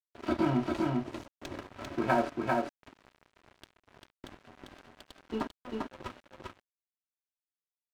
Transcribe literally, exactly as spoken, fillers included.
we have we have